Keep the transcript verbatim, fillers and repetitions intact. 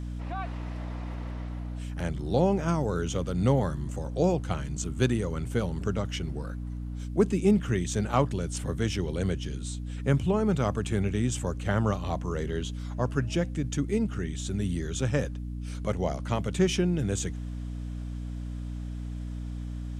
And long hours are the norm for all kinds of video and film production work. With the increase in outlets for visual images, employment opportunities for camera operators are projected to increase in the years ahead. But while competition in this